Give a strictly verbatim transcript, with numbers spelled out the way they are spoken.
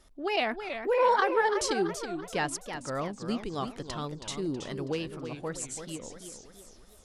Where? Where? Where'll I run to? Gasped the girl, leaping off the tongue to and away from the horse's heels.